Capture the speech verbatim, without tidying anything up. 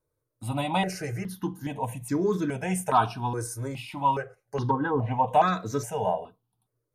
За найменший відступ від офіціозу людей страчували, знищували, позбавляли живота, засилали.